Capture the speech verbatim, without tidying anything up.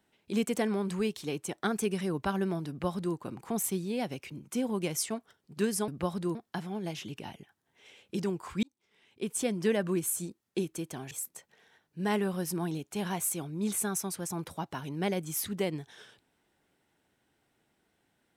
Il était tellement doué qu'il a été intégré au Parlement de Bordeaux comme conseiller avec une dérogation deux ans de Bordeaux avant l'âge légal. Et donc oui, Étienne de la Boétie était un juriste. Malheureusement, il est terrassé en mille cinq cent soixante-trois par une maladie soudaine